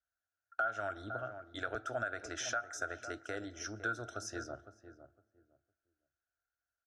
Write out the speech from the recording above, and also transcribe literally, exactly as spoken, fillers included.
Agent libre, il retourne avec les Sharks avec lesquels il joue deux autres saisons.